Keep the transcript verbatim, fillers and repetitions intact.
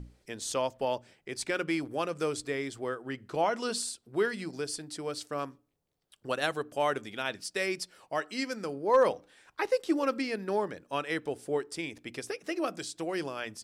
in softball. It's going to be one of those days where, regardless where you listen to us from, whatever part of the United States or even the world, I think you want to be in Norman on April fourteenth, because think, think about the storylines